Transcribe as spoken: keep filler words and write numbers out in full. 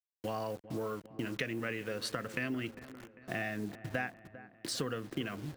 while we're, you know, getting ready to start a family. And that sort of, you know,